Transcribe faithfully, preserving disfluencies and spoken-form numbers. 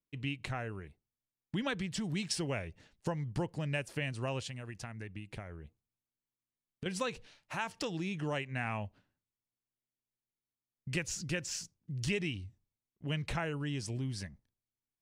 they beat Kyrie. We might be two weeks away from Brooklyn Nets fans relishing every time they beat Kyrie. There's like half the league right now gets gets giddy when Kyrie is losing.